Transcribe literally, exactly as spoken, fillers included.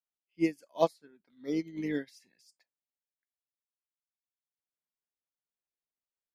He is also the main lyricist.